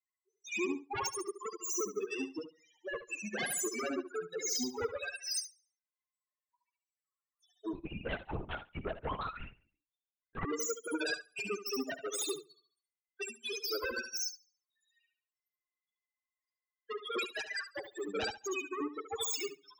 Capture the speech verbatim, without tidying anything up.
Si un puesto de producción de evento, la actividad sería de treinta y cinco dólares. Unidad compartida por Javi. Una factura el ochenta por ciento, veintiocho dólares. Petrolita obtendrá el veinte por ciento,